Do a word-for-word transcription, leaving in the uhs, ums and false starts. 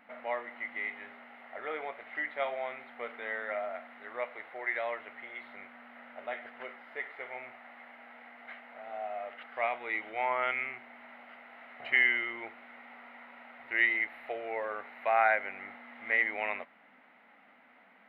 barbecue gauges. I really want the Tru-Tel ones, but they're uh, they're roughly forty dollars a piece, and I'd like to put six of them. Uh, probably one, two, three, four, five, and maybe one on the